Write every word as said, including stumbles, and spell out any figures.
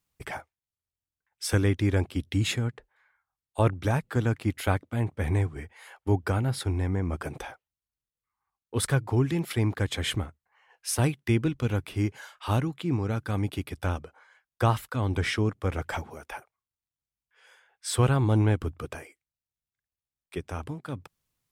देखा। सलेटी रंग की टी शर्ट और ब्लैक कलर की ट्रैक पैंट पहने हुए वो गाना सुनने में मगन था। उसका गोल्डन फ्रेम का चश्मा साइड टेबल पर रखी हारुकी मुराकामी की किताब काफ्का ऑन द शोर पर रखा हुआ था। स्वरा मन में बुदबुदाई, किताबों का